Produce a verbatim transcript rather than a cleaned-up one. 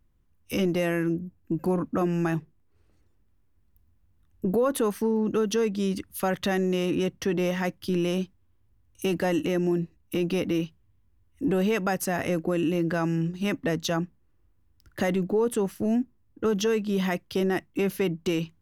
e nder gurdom man. Goto fu ɗo jogi fartanne yettude hakkile e galɗe mum e geɗe do heɓata e golle ngam heɓda jam. Kadi goto fu ɗo jogi hakke naɗɗe fedde.